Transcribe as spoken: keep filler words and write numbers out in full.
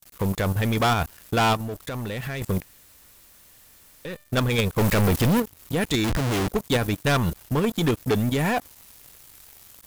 không trăm hai mươi ba là một trăm lẻ hai phần trăm. Năm hai nghìn không trăm mười chín, giá trị thương hiệu quốc gia Việt Nam mới chỉ được định giá